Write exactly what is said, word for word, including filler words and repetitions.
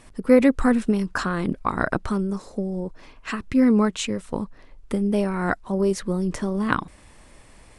The greater part of mankind are, upon the whole, happier and more cheerful than they are always willing to allow.